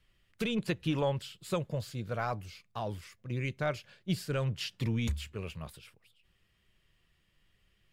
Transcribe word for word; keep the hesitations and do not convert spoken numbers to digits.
trinta quilómetros são considerados alvos prioritários e serão destruídos pelas nossas forças.